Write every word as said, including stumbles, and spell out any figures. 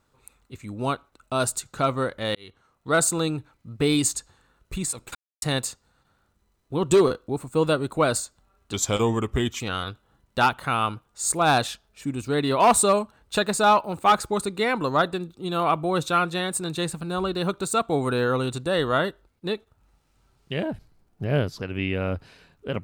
If you want us to cover a wrestling-based piece of content, we'll do it. We'll fulfill that request. Just head over to patreon.com slash Shooters Radio. Also, check us out on Fox Sports The Gambler, right? Then, you know, our boys John Jansen and Jason Finelli, they hooked us up over there earlier today, right, Nick? Yeah. Yeah, it's going to be uh, it'll